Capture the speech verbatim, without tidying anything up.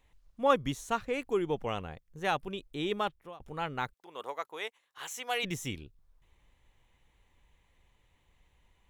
মই বিশ্বাসেই কৰিব পৰা নাই যে আপুনি এইমাত্ৰ আপোনাৰ নাকটো নঢকাকৈয়ে হাঁচি মাৰি দিছিল।